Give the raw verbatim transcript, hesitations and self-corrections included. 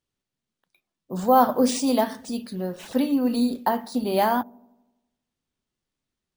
Voir aussi l'article Friuli Achillea.